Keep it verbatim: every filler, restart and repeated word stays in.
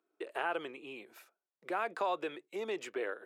Adam and Eve. God called them image bearers.